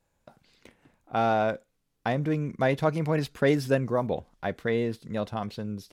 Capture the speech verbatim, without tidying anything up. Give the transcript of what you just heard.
Uh, I am doing, my talking point is praise then grumble. I praised Neil Thompson's